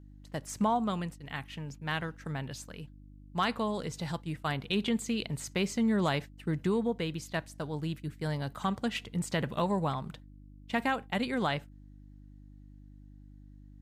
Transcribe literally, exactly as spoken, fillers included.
that small moments and actions matter tremendously. My goal is to help you find agency and space in your life through doable baby steps that will leave you feeling accomplished instead of overwhelmed. Check out Edit Your Life